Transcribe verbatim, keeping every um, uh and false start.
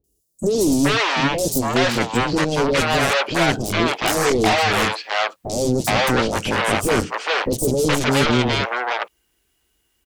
Please, always have all the